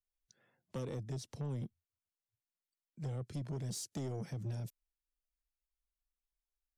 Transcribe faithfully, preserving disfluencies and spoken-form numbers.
But at this point, there are people that still have not